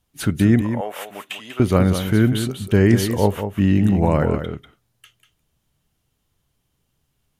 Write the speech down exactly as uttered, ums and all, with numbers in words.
zudem auf Motive seines Films Days of Being Wild.